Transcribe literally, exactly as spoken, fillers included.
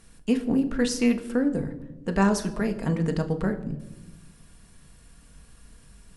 If we pursued further, the bows would break under the double burden.